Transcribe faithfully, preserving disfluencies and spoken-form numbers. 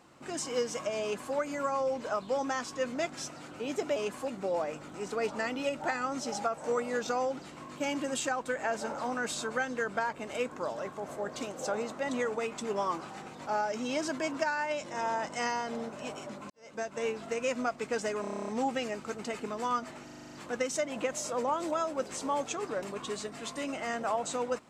Lucas is a four-year-old uh, Bull Mastiff mix. He's a big boy. He weighs ninety-eight pounds. He's about four years old. Came to the shelter as an owner surrender back in April, April fourteenth. So he's been here way too long. Uh, he is a big guy, uh, and it, but they, they gave him up because they were moving and couldn't take him along. But they said he gets along well with small children, which is interesting, and also with